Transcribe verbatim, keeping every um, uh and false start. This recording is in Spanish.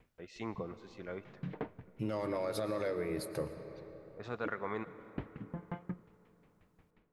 Hay cinco, no sé si la viste. No, no, esa no la he visto. Eso te recomiendo.